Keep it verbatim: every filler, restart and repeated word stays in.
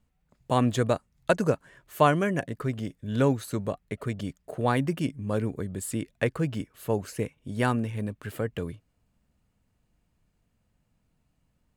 ꯄꯥꯝꯖꯕ ꯑꯗꯨꯒ ꯐꯥꯔꯃꯔꯅ ꯑꯩꯈꯣꯏꯒꯤ ꯂꯧ ꯁꯨꯕ ꯑꯩꯈꯣꯏꯒꯤ ꯈ꯭ꯋꯥꯏꯗꯒꯤ ꯃꯔꯨꯑꯣꯏꯕꯁꯤ ꯑꯩꯈꯣꯏꯒꯤ ꯐꯧꯁꯦ ꯌꯥꯝꯅ ꯍꯦꯟꯅ ꯄ꯭ꯔꯤꯐꯔ ꯇꯧꯏ꯫